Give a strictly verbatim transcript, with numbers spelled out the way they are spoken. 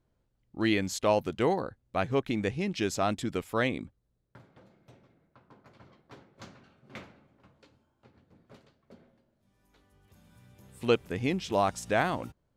Reinstall the door by hooking the hinges onto the frame. Flip the hinge locks down